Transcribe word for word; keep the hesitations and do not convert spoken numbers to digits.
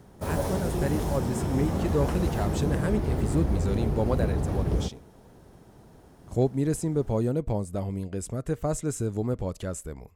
حتما از طریق آدرس ایمیل که داخل کپشن همین اپیزود میذاریم با ما در ارتباط باشین. خب میرسیم به پایان پانزدهمین قسمت فصل سوم پادکستمون.